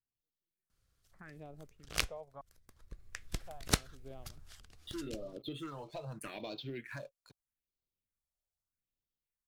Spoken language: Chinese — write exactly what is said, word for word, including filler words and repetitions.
看一下它屏蔽高不高？看一下是这样吗？是的，就是我看的很杂吧，就是开